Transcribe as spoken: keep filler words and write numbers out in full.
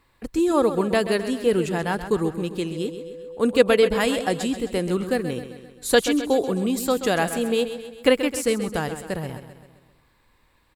اور غنڈہ گردی کے رجحانات کو روکنے کے لیے ان کے بڑے بھائی اجیت تیندولکر نے سچن کو انیس سو چوراسی میں کرکٹ سے متعارف کرایا۔